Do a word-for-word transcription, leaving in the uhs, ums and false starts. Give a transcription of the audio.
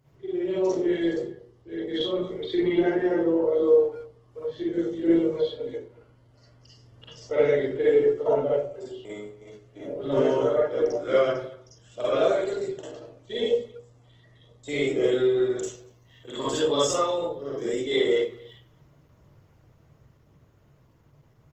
que teníamos que, que son similares a los municipios de nivel nacional. Para que ustedes tomen parte de eso. ¿La verdad que sí? Sí, el, el consejo pasado pedí que